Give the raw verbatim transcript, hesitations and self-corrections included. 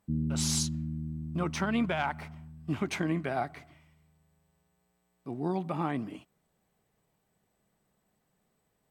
No turning back, no turning back. The world behind me.